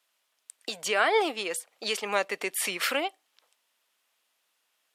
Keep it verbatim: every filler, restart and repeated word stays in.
Идеальный вес, если мы от этой цифры